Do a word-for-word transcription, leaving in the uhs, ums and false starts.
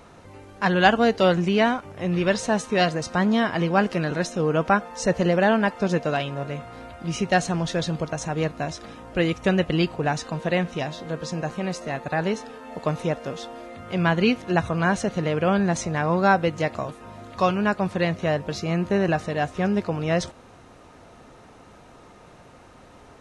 A lo largo de todo el día, en diversas ciudades de España, al igual que en el resto de Europa, se celebraron actos de toda índole. Visitas a museos en puertas abiertas, proyección de películas, conferencias, representaciones teatrales o conciertos. En Madrid, la jornada se celebró en la sinagoga Bet Yaakov, con una conferencia del presidente de la Federación de Comunidades